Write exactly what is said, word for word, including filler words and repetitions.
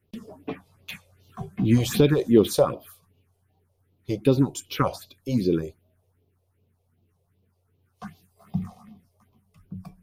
You said it yourself. He doesn't trust easily.